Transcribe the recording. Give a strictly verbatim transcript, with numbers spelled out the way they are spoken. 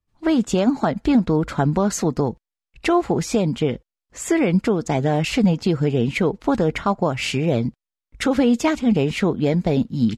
为减缓病毒传播速度，州府限制私人住宅的室内聚会人数不得超过十人，除非家庭人数原本以